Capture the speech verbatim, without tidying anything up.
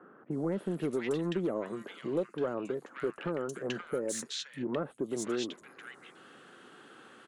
He went into the room beyond, looked round it, returned, and said, "You must have been dreaming."